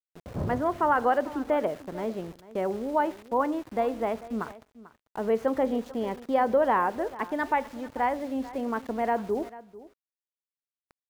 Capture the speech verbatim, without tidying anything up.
Mas vamos falar agora do que interessa, né, gente? Que é o iPhone dez S Max. A versão que a gente tem aqui é a dourada. Aqui na parte de trás a gente tem uma câmera dupla.